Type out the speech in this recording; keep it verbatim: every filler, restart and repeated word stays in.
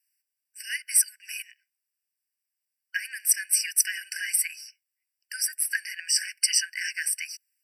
Voll bis oben hin. einundzwanzig Uhr zweiunddreißig. Du sitzt an deinem Schreibtisch und ärgerst dich.